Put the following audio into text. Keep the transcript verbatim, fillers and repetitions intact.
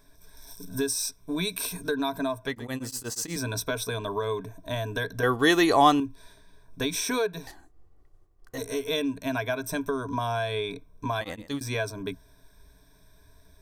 This week, they're knocking off big wins this season, especially on the road. And they're they're really on, they should, and and I got to temper my my enthusiasm.